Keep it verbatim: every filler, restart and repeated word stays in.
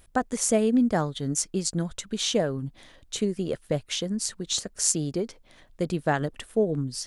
But the same indulgence is not to be shown to the affections which succeeded the developed forms,